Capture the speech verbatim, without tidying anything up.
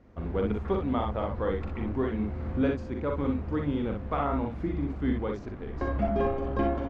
When the foot and mouth outbreak in Britain led to the government bringing in a ban on feeding food waste to pigs.